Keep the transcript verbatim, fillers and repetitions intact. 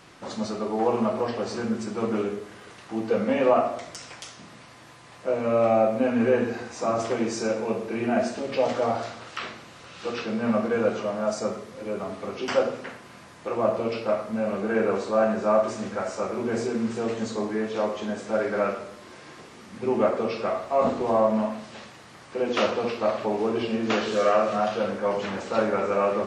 Kako smo se dogovorili na prošloj sjednici, dobili putem maila. Dnevni red sastoji se od trinaest točaka. Točke dnevnog reda ću vam ja sad redom pročitati. Prva točka dnevnog reda, usvajanje zapisnika sa druge sjednice Općinskog vijeća općine Stari Grad. Druga točka, aktualno. Treća točka, polugodišnje izvješće o radu načelnika općine Stari Grad za razdoblje